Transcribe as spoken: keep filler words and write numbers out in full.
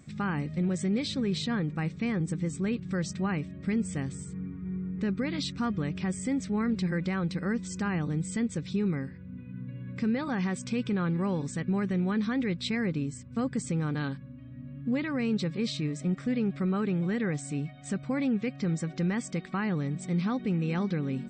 five and was initially shunned by fans of his late first wife, Princess. The British public has since warmed to her down-to-earth style and sense of humor. Camilla has taken on roles at more than one hundred charities, focusing on a wide range of issues including promoting literacy, supporting victims of domestic violence and helping the elderly.